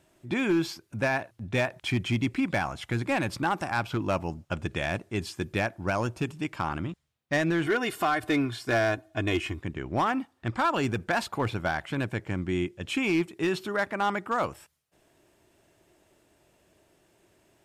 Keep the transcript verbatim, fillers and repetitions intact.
reduce that debt to G D P balance. Because again, it's not the absolute level of the debt, it's the debt relative to the economy. And there's really five things that a nation can do. One, and probably the best course of action, if it can be achieved, is through economic growth.